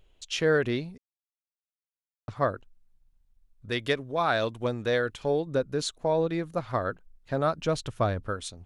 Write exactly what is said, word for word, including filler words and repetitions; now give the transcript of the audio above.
Charity, heart. They get wild when they're told that this quality of the heart cannot justify a person.